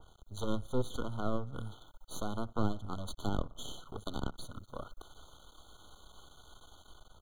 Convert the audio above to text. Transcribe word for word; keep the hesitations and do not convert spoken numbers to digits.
Zarathustra, however, sat upright on his couch with an absent look.